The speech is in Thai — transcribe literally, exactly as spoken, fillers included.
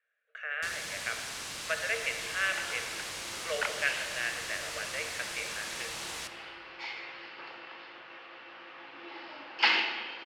ค้าอย่างเงี้ยครับมันจะได้เห็นภาพเห็นโฟลว์ของการทำงานในแต่ละวันได้ชัดเจนมากขึ้น